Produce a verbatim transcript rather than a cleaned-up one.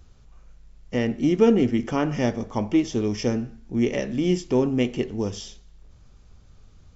And even if we can't have a complete solution, we at least don't make it worse.